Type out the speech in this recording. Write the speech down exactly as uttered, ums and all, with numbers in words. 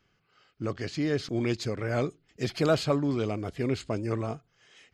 Lo que sí es un hecho real es que la salud de la nación española